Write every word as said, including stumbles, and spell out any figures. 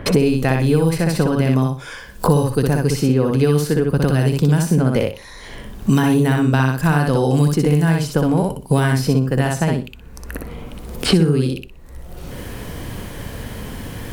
来ていた利用者証でも幸福タクシーを利用することができますので、マイナンバーカードをお持ちでない人もご安心ください。注意。